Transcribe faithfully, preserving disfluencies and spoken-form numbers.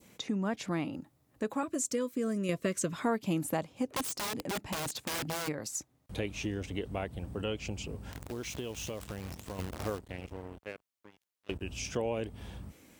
too much rain. The crop is still feeling the effects of hurricanes that hit the state in the past five years. It takes years to get back into production, so we're still suffering from hurricanes where we have been destroyed.